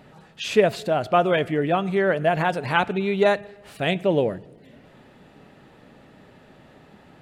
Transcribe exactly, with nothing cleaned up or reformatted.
shifts to us. By the way, if you're young here and that hasn't happened to you yet, thank the Lord.